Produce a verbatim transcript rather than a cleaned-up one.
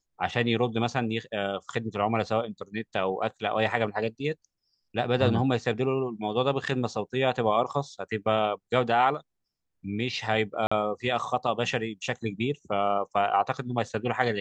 عشان يرد مثلا يخ- آه، في خدمه العملاء، سواء انترنت او اكل او اي حاجه من الحاجات ديت. لا، بدأ ان مم. هم يستبدلوا الموضوع ده بخدمه صوتيه، هتبقى ارخص، هتبقى بجوده اعلى، مش هيبقى فيها خطأ بشري بشكل كبير. ف... فاعتقد ان هم يستبدلوا حاجه زي